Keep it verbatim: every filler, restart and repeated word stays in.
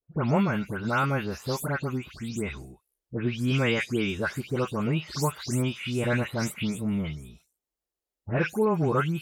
To moment známe ze Sokratových příběhů. Vidíme, jak jej zachytilo to nejskvostnější renesanční umění. Herkulovu rodící